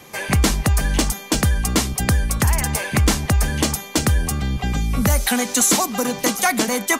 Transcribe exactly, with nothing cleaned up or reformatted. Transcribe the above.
देखने च सोबर ते झगड़े च